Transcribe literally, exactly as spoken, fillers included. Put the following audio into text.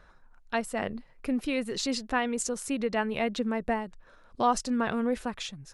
I said, confused that she should find me still seated on the edge of my bed, lost in my own reflections.